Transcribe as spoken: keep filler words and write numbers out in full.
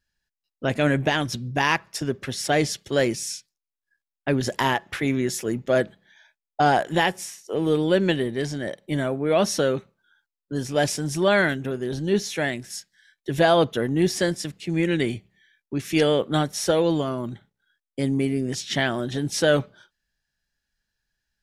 Like I'm going to bounce back to the precise place I was at previously, but uh, that's a little limited, isn't it? You know, we're also, there's lessons learned, or there's new strengths developed, or a new sense of community. We feel not so alone in meeting this challenge. And so